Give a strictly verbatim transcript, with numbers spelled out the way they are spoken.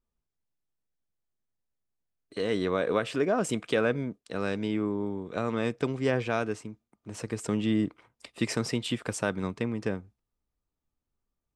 É, e eu, eu acho legal, assim, porque ela é, ela é meio. Ela não é tão viajada, assim, nessa questão de ficção científica, sabe? Não tem muita.